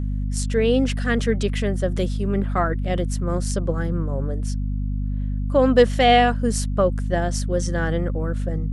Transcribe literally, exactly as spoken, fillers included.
strange contradictions of the human heart at its most sublime moments. Combeferre, who spoke thus, was not an orphan.